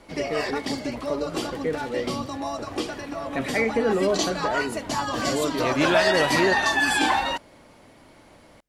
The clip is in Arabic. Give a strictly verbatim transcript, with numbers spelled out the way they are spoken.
فاكرها باين كان حاجه كده اللي هو شد قوي. هي دي اللعنه الوحيده